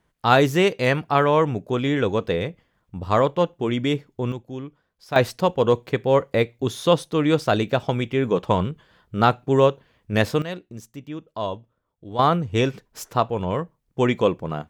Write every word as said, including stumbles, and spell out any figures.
আইজেএমআৰৰ মুকলিৰ লগতে ভাৰতত পৰিৱেশ অনুকূল স্বাস্থ্য পদক্ষেপৰ এক উচ্চস্তৰীয় চালিকা সমিতিৰ গঠন, নাগপুৰত national institute of one health স্থাপনৰ পৰিকল্পনা